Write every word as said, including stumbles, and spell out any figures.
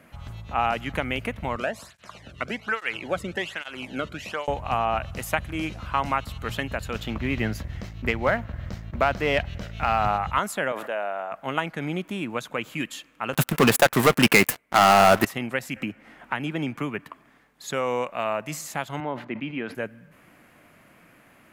uh, you can make it more or less. A bit blurry. It was intentionally not to show uh, exactly how much percentage of ingredients they were, but the uh, answer of the online community was quite huge. A lot of people start to replicate uh, the same recipe and even improve it. So uh, these are some of the videos that